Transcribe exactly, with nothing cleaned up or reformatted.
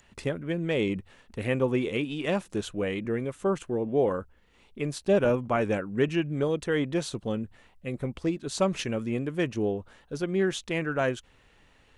attempt been made to handle the A E F this way during the First World War, instead of by that rigid military discipline and complete assumption of the individual as a mere standardized